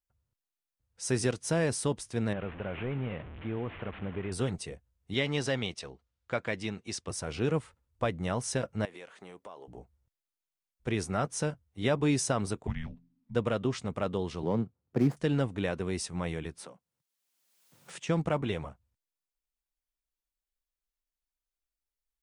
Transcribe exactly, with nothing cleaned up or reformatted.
Созерцая собственное раздражение и остров на горизонте, я не заметил, как один из пассажиров поднялся на верхнюю палубу. «Признаться, я бы и сам закурил», — добродушно продолжил он, пристально вглядываясь в мое лицо. «В чем проблема?»